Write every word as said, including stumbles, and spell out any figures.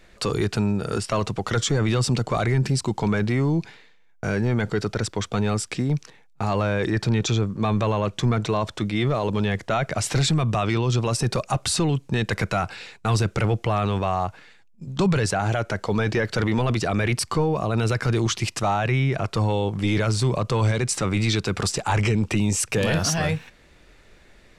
To je ten, stále to pokračuje. Ja videl som takú argentínsku komédiu, neviem, ako je to teraz po španielsky, ale je to niečo, že mám veľa too much love to give, alebo nejak tak. A strašne ma bavilo, že vlastne to absolútne taká tá naozaj prvoplánová, dobre zahratá komédia, ktorá by mohla byť americkou, ale na základe už tých tvári a toho výrazu a toho herectva vidí, že to je proste argentínske. No, jasné.